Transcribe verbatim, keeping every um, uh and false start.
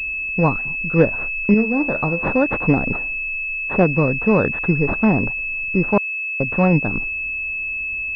"Why, Griff, you're rather out of sorts tonight," said Lord George to his friend, before he had joined them.